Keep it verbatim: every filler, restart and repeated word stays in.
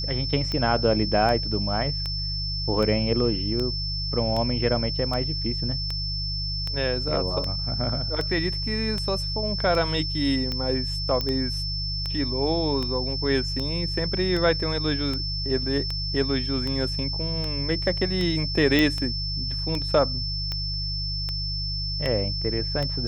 a gente é ensinado a lidar e tudo mais, porém elogio para um homem geralmente é mais difícil, né? É, exato. Eu, Só, eu acredito que só se for um cara meio que mais, talvez, estiloso, alguma coisa assim, sempre vai ter um elogio, ele, elogiozinho assim, com meio que aquele interesse de fundo, sabe? É interessante isso